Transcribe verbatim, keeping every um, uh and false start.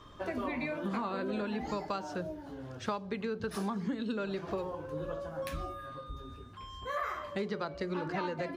video হ্যাঁ lollipop আছে সব ভিডিওতে তোমার ললিপপ এই যে বাচ্চাগুলো খেলে দেখ